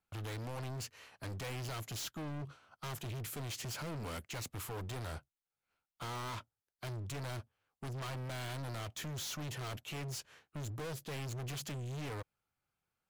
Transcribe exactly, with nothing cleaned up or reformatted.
Saturday mornings and days after school, after he'd finished his homework just before dinner. Ah, and dinner with my man and our two sweetheart kids whose birthdays were just a year